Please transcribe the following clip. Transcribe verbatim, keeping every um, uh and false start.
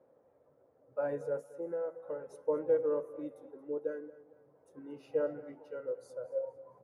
Byzacena corresponded roughly to the modern Tunisian region of Sahel.